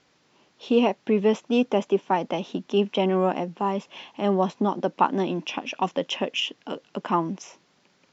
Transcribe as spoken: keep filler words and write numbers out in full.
he had previously testified that he gave general advice and was not the partner in charge of the church's accounts